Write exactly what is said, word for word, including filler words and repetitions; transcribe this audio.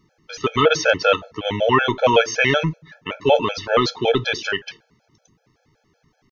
Sabur Center, the Memorial Coliseum, and Portland's Rose Quarter District.